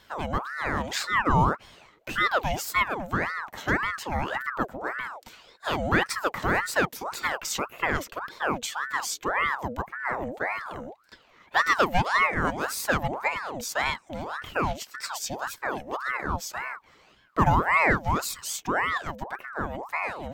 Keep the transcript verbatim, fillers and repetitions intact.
我们大人是我P seven verb commentary of the book one. And much of the concept and text occurs compared to the story of the book one volume. Under the video on this seven volume set, we encourage that you see this very video set. But overall, this is story of the book one volume